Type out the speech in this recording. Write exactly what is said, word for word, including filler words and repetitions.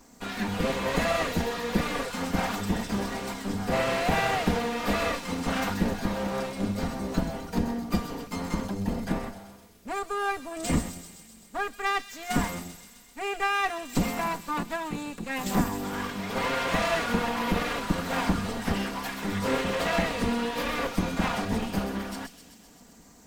Eu vou bonito, vou pratear, vem dar um vida, cordão e cantar.